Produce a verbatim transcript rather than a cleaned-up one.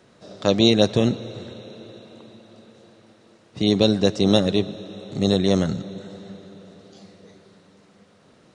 قبيلة في بلدة مأرب من اليمن.